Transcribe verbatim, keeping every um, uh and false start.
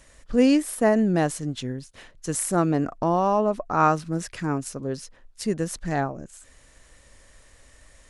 Please send messengers to summon all of Ozma's counselors to this palace.